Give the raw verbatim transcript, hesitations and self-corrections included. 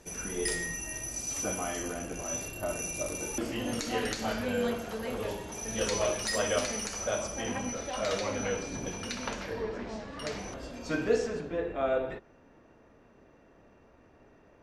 creating semi-randomized patterns out of it. The other time the little yellow buttons light up, that's being uh, one of the nodes. So this is a bit. Uh,